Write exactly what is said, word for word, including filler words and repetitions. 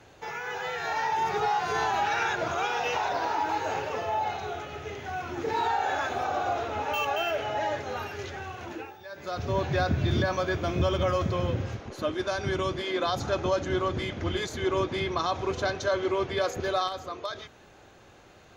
जातो त्या जिल्ह्यामध्ये दंगल घडवतो, संविधान विरोधी, राष्ट्रध्वज विरोधी, पोलीस विरोधी, महापुरुषांच्या विरोधी असलेला हा संभाजी